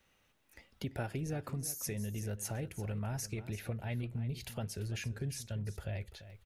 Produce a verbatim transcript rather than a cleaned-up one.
Die Pariser Kunstszene dieser Zeit wurde maßgeblich von einigen nicht-französischen Künstlern geprägt.